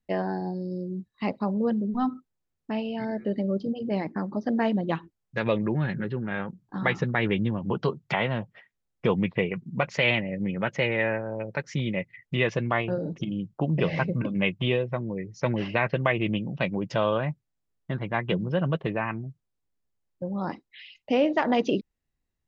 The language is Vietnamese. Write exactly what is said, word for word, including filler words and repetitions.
ờ, Hải Phòng luôn đúng không? Bay ờ, từ thành phố Hồ Chí Minh về Hải Phòng có sân bay mà nhỉ? Dạ vâng đúng rồi, nói chung là Ờ, bay sân bay về, nhưng mà mỗi tội cái là kiểu mình phải bắt xe này, mình phải bắt xe ờ, taxi này đi ra sân bay, ừ. thì cũng kiểu tắc đường này kia, xong rồi xong rồi ra sân bay thì mình cũng phải ngồi chờ ấy, nên thành ra kiểu cũng rất là mất thời gian ấy. Đúng rồi. Thế dạo này chị